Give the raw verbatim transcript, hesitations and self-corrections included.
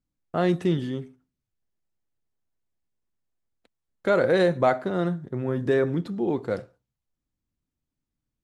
Ah, entendi. Cara, é bacana. É uma ideia muito boa, cara.